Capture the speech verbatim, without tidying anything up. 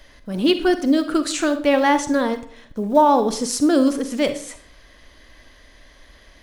When he put the new cook's trunk there last night, the wall was as smooth as this.